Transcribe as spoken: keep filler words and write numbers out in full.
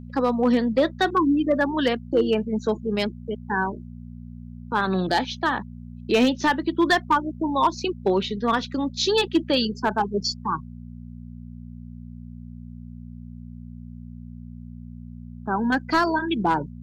acaba morrendo dentro da barriga da mulher, porque aí entra em sofrimento fetal para não gastar. E a gente sabe que tudo é pago com o nosso imposto, então acho que não tinha que ter isso para gastar. Tá uma calamidade.